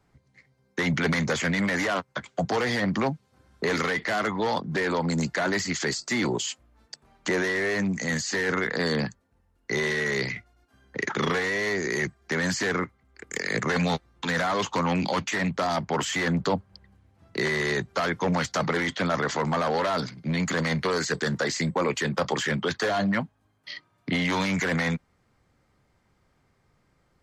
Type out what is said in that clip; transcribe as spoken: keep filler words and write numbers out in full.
de implementación inmediata, como por ejemplo el recargo de dominicales y festivos, que deben eh, ser eh, eh, re, eh, deben ser eh, remunerados con un ochenta por ciento, eh, tal como está previsto en la reforma laboral, un incremento del setenta y cinco al ochenta por ciento este año y un incremento